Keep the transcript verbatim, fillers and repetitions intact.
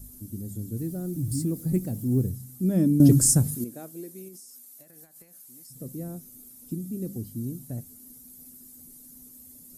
Εγκινέζονται ότι ήταν mm-hmm. ψιλοκαρικατούρες. Ναι, ναι. Και ξαφνικά βλέπεις έργα τέχνης, τα οποία εκείνη την εποχή, τα